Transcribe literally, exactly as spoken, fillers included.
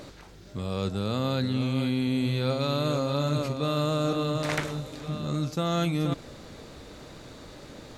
بداني أكبر ملتقى